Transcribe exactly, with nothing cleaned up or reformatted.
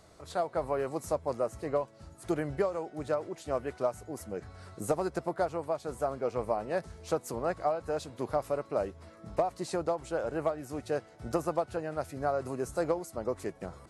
Marszałka województwa podlaskiego, w którym biorą udział uczniowie klas ósmych. Zawody te pokażą wasze zaangażowanie, szacunek, ale też ducha fair play. Bawcie się dobrze, rywalizujcie. Do zobaczenia na finale dwudziestego ósmego kwietnia.